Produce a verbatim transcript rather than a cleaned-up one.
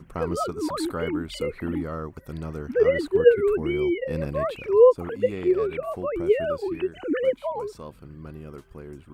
promise to the subscribers, so here we are with another how to score tutorial in N H L. So E A added full pressure this year, which myself and many other players